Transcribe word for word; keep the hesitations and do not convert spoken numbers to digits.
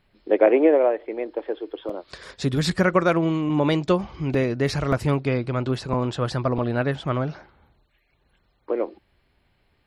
de cariño y de agradecimiento hacia su persona. Si tuvieses que recordar un momento de, de esa relación que, que mantuviste con Sebastián Palomo Linares, Manuel. Bueno,